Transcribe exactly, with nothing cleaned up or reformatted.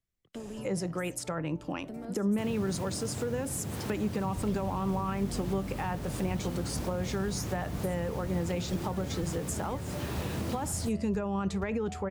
is a great starting point. There are many resources for this, but you can often go online to look at the financial disclosures that the organization publishes itself. Plus, you can go on to regulatory